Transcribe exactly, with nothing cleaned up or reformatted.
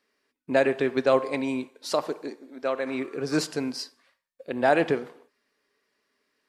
narrative, without any suffer, without any resistance, a narrative